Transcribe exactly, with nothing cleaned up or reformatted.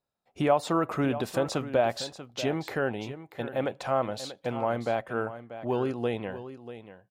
He also recruited defensive backs Jim Kearney and Emmett Thomas and linebacker Willie Lanier.